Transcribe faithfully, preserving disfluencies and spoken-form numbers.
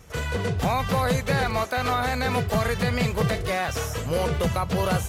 ହଁ କହିଦେ ମତେ ନହେନେ ମୁଁ କରିଦେମି ଗୋଟେ କ୍ୟାସ୍। ମୁଁ ଟୋକା ପୁରା